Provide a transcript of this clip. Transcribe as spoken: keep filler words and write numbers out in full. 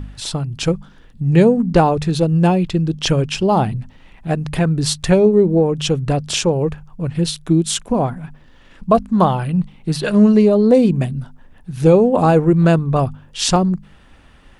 Sancho no doubt is a knight in the church line, and can bestow rewards of that sort on his good squire. But mine is only a layman, though I remember some